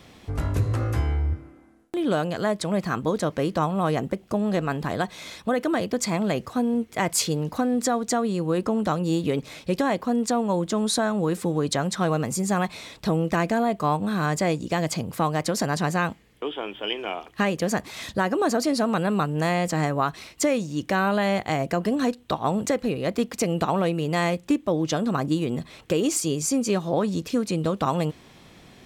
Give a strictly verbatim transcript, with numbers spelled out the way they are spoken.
呢兩日咧，總理譚寶就俾黨內人逼宮嘅問題啦。我哋今日亦都請嚟昆誒前昆州州議會工黨議員，亦都係昆州澳中商會副會長蔡偉文先生咧，同大家咧講下即係而家嘅情況嘅。早晨啊，蔡生。早晨 Selina。係早晨。嗱，咁啊，首先想問一問呢，就係話，即係而家咧，誒，究竟喺黨，即係譬如一啲政黨裏面呢，啲部長同埋議員幾時先至可以挑戰到黨領？